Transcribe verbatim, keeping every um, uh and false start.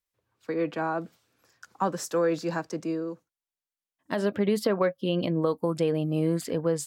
for your job, all the stories you have to do. As a producer working in local daily news, it was